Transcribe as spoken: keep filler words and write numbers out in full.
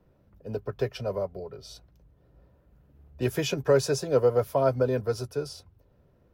in the protection of our borders. The efficient processing of over five million visitors